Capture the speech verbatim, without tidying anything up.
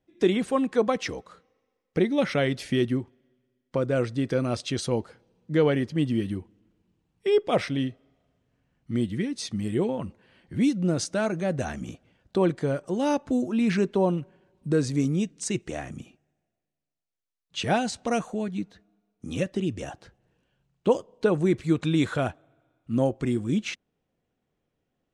Трифон Кабачок приглашает Федю. «Подожди ты нас часок», — говорит медведю. И пошли. Медведь смирен, видно, стар годами, только лапу лижет он, да звенит цепями. Час проходит, нет ребят. Тот-то выпьют лихо, но привычно.